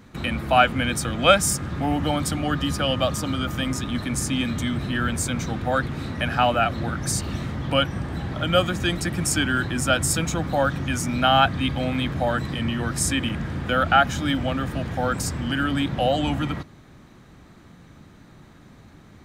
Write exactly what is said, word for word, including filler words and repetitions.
in five minutes or less, where we'll go into more detail about some of the things that you can see and do here in Central Park and how that works. But another thing to consider is that Central Park is not the only park in New York City. There are actually wonderful parks literally all over the